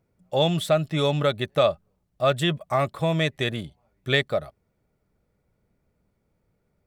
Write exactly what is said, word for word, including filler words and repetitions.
ଓମ୍ ଶାନ୍ତି ଓମ୍‌ର ଗୀତ 'ଅଜୀବ ଆଁଖୋଁ ମେଁ ତେରୀ' ପ୍ଲେ କର